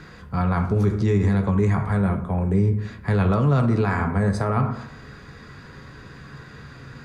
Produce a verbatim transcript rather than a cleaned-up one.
à, làm công việc gì, hay là còn đi học, hay là còn đi hay là lớn lên đi làm, hay là sau đó.